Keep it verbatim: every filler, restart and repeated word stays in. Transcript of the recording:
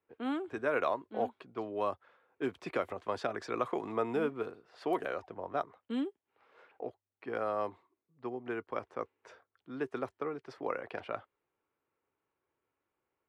mm. tidigare idag. Mm. Och då utgick jag från att det var en kärleksrelation. Men nu mm. såg jag ju att det var en vän. Mm. Och eh, då blir det på ett sätt lite lättare och lite svårare kanske.